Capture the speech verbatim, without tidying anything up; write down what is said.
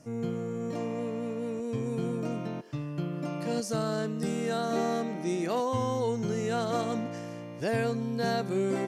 'Cause I'm the um, the only um, there'll never